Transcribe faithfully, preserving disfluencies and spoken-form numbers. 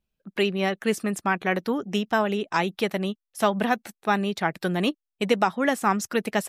premier Chris mince మాట్లాడుతూ దీపావళి ఐక్యతని, సౌభ్రాతృత్వాన్ని చాటుతుందని, ఇది బహుళ సాంస్కృతిక